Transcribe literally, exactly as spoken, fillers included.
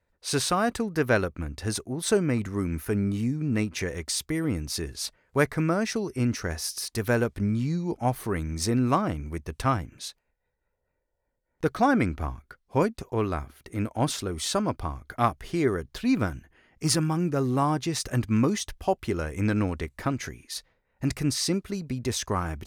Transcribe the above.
Societal development has also made room for new nature experiences, where commercial interests develop new offerings in line with the times. The climbing park, Høyt og Lavt, in Oslo Summer Park up here at Tryvann, is among the largest and most popular in the Nordic countries, and can simply be described